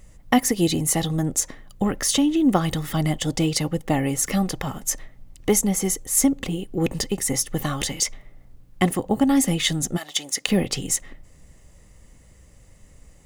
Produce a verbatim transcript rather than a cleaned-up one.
executing settlements, or exchanging vital financial data with various counterparts. Businesses simply wouldn't exist without it. And for organizations managing securities,